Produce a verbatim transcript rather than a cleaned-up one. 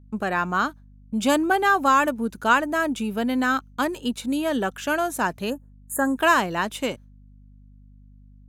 પરંપરામાં, જન્મના વાળ ભૂતકાળના જીવનના અનિચ્છનીય લક્ષણો સાથે સંકળાયેલા છે.